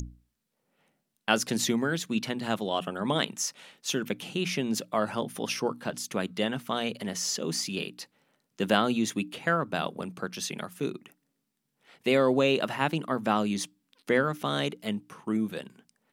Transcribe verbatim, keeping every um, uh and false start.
As consumers, we tend to have a lot on our minds. Certifications are helpful shortcuts to identify and associate the values we care about when purchasing our food. They are a way of having our values verified and proven.